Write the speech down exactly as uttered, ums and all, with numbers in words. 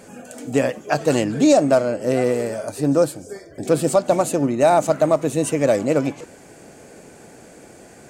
de, hasta en el día andar eh, haciendo eso. Entonces falta más seguridad, falta más presencia de carabineros aquí.